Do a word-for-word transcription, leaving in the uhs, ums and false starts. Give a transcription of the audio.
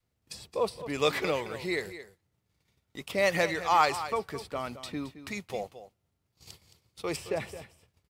You're supposed to be looking over here. You can't have your eyes focused on two people. So he says,